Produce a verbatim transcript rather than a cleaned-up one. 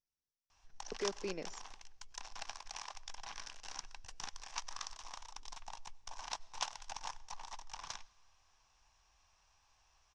¿Tú qué opinas?